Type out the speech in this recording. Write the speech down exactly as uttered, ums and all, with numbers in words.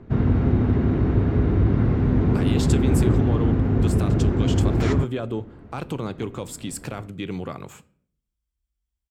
A jeszcze więcej humoru dostarczył gość czwartego wywiadu Artur Napiórkowski z Craft Beer Muranów.